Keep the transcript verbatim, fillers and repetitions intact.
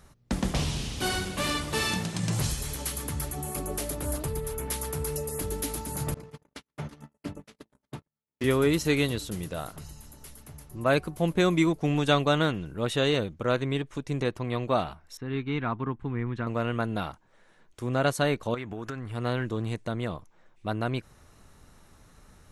브이오에이 세계뉴스입니다. 마이크 폼페오 미국 국무장관은 러시아의 블라디미르 푸틴 대통령과 세르게이 라브로프 외무장관을 만나 두 나라 사이 거의 모든 현안을 논의했다며 만남이